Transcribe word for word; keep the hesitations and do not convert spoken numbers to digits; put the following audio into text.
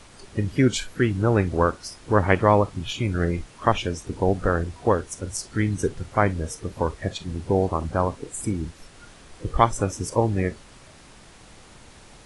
in huge free milling works where hydraulic machinery crushes the gold-bearing quartz and screens it to fineness before catching the gold on delicate seeds, the process is only